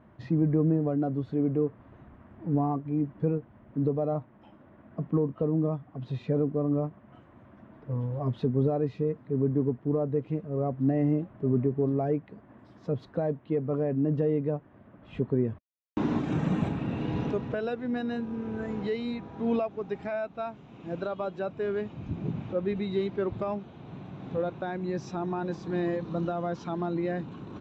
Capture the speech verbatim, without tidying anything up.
इसी वीडियो में, वरना दूसरी वीडियो वहाँ की फिर दोबारा अपलोड करूँगा, आपसे शेयर करूँगा। तो आपसे गुजारिश है कि वीडियो को पूरा देखें, और आप नए हैं तो वीडियो को लाइक सब्सक्राइब किए बगैर न जाइएगा। शुक्रिया। तो पहले भी मैंने यही टूल आपको दिखाया था हैदराबाद जाते हुए, तो अभी भी यहीं पे रुका हूँ। थोड़ा टाइम, ये सामान इसमें बंधा हुआ है, सामान लिया है।